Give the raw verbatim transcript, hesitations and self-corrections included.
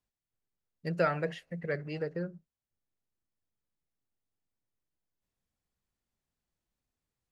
انت ما عندكش فكرة جديدة كده؟